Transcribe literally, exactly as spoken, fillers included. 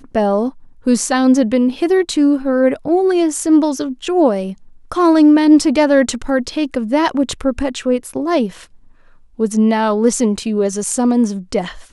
bell, whose sounds had been hitherto heard only as symbols of joy, calling men together to partake of that which perpetuates life, was now listened to as a summons of death.